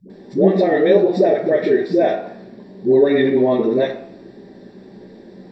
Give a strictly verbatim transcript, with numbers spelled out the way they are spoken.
Once our available static pressure is set, we're ready to move on to the next